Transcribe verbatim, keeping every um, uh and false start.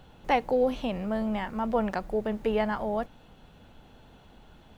แต่กูเห็นมึงเนี่ยมาบ่นกับกูเป็นปีแล้วนะโอ๊ต